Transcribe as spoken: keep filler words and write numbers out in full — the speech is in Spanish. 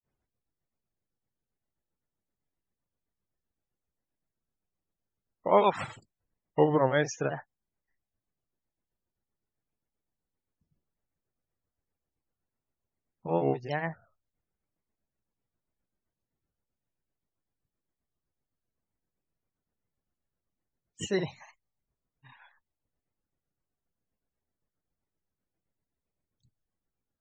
Uf, obra maestra. Oh, ya. Sí.